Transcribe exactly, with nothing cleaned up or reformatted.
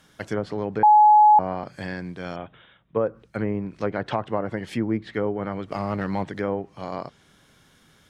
affected us a little bit. Uh, and uh, but I mean, like I talked about, I think a few weeks ago when I was on, or a month ago, uh,